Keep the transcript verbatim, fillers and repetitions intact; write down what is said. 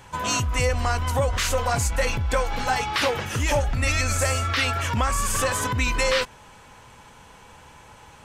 Ether in my throat, so I stay dope like coke. Hope niggas ain't think my success will be there.